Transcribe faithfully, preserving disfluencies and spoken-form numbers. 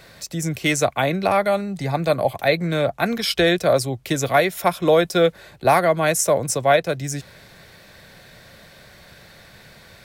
diesen Käse einlagern. Die haben dann auch eigene Angestellte, also Käsereifachleute, Lagermeister und so weiter, die sich